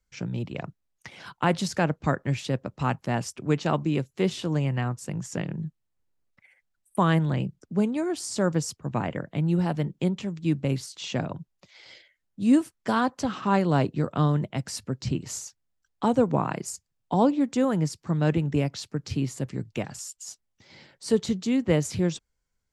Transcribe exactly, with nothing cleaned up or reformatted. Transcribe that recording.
media. I just got a partnership at PodFest, which I'll be officially announcing soon. Finally, when you're a service provider and you have an interview-based show, you've got to highlight your own expertise. Otherwise, all you're doing is promoting the expertise of your guests. So to do this, here's